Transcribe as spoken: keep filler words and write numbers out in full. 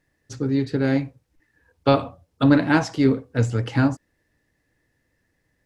with you today, but I'm going to ask you as the counselor